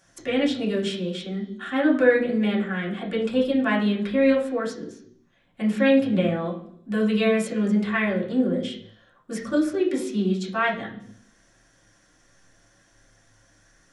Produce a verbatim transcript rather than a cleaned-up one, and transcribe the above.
Spanish negotiation, Heidelberg and Mannheim had been taken by the imperial forces, and Frankendale, though the garrison was entirely English, was closely besieged by them.